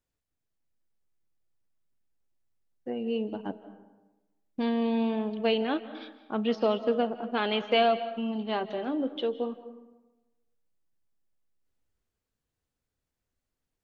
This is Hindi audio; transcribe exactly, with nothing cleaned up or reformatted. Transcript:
सही बात। हम्म, वही ना। अब रिसोर्सेज आसानी से अब मिल जाते हैं ना बच्चों को।